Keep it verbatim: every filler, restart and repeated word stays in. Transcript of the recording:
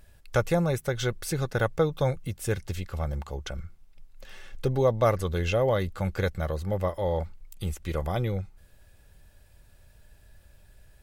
Tatiana jest także psychoterapeutą i certyfikowanym coachem. To była bardzo dojrzała i konkretna rozmowa o inspirowaniu,